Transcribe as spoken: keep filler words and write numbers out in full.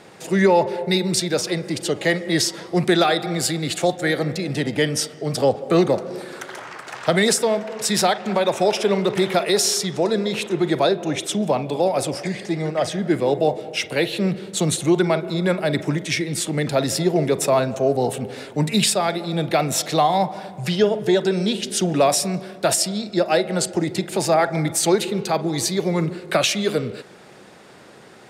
Früher nehmen Sie das endlich zur Kenntnis und beleidigen Sie nicht fortwährend die Intelligenz unserer Bürger. Herr Minister, Sie sagten bei der Vorstellung der P K S, Sie wollen nicht über Gewalt durch Zuwanderer, also Flüchtlinge und Asylbewerber, sprechen, sonst würde man Ihnen eine politische Instrumentalisierung der Zahlen vorwerfen. Und ich sage Ihnen ganz klar, wir werden nicht zulassen, dass Sie Ihr eigenes Politikversagen mit solchen Tabuisierungen kaschieren.